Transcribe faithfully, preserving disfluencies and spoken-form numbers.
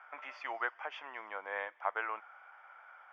비씨 오백팔십육 년에 바벨론